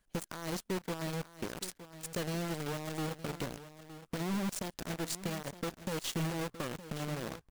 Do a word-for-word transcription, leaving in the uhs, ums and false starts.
His eyes were dry and fierce, studying the reality of her death. When he himself to understand that her place should know her no more.